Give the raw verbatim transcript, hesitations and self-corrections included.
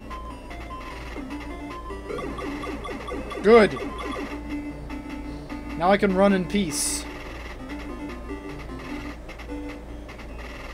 Good. Now I can run in peace.